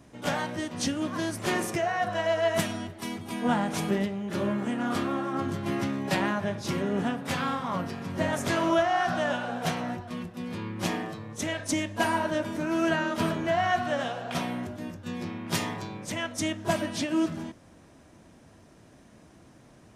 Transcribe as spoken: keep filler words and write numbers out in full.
But the truth is discovered. What's been going on? Now that you have gone, there's no other. Tempted by the fruit of another. Tempted by the truth.